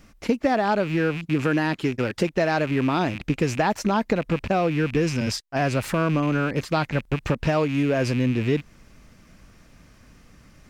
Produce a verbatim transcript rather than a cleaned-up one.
take that out of your, your vernacular, take that out of your mind, because that's not going to propel your business as a firm owner. It's not going to pr- propel you as an individual.